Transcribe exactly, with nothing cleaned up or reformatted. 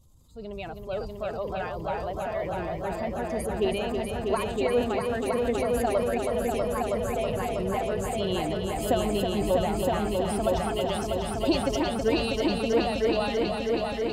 Going to be on a float, float over Rhode Island. First time participating. Last year was my first official celebration of Independence Day, and I've never seen so many people that so, so much fun to just keep the town green and